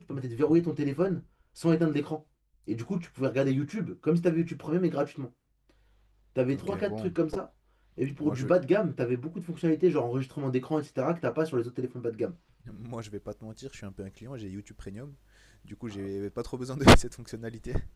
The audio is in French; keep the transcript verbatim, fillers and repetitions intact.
te permettait de verrouiller ton téléphone sans éteindre l'écran. Et du coup, tu pouvais regarder YouTube comme si tu avais YouTube Premium mais gratuitement. Tu avais trois quatre bon. trucs comme ça. Et puis pour Moi, du je... bas de gamme, tu avais beaucoup de fonctionnalités, genre enregistrement d'écran, et cetera, que tu n'as pas sur les autres téléphones bas de gamme. Moi, je vais pas te mentir, je suis un peu un client, j'ai YouTube Premium. Du coup, j'ai pas trop besoin de cette fonctionnalité.